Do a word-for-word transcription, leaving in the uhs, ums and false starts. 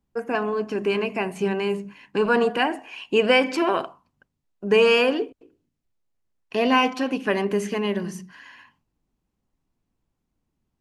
Me gusta mucho, tiene canciones muy bonitas y de hecho, de él, él ha hecho diferentes géneros.